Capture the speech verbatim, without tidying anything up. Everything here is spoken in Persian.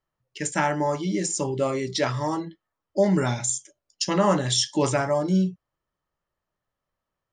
که سرمایه سودای جهان عمر است چنانش گذرانی.